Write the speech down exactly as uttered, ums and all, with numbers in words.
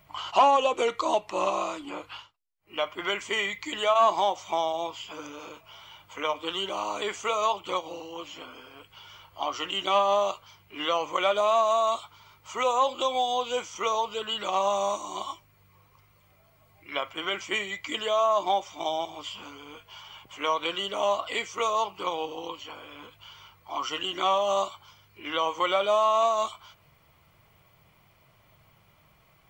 Oh, la belle campagne, la plus belle fille qu'il y a en France. Fleur de lilas et fleur de rose. Angelina, la voilà là. Fleur de rose et fleur de lilas. La plus belle fille qu'il y a en France. Fleur de lilas et fleur de rose. Angelina, la voilà là.